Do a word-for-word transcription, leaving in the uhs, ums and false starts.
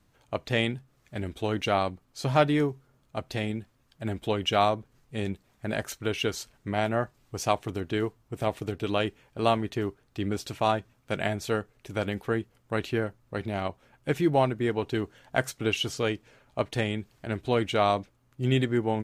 Obtain an employee job. So how do you obtain an employee job in an expeditious manner? Without further ado, without further delay, allow me to demystify that answer to that inquiry right here, right now. If you want to be able to expeditiously obtain an employee job, you need to be willing